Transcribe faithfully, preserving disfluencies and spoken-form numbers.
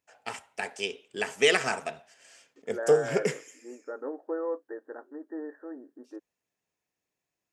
hasta que las velas ardan. Entonces... Claro, y cuando un juego te transmite eso y, y te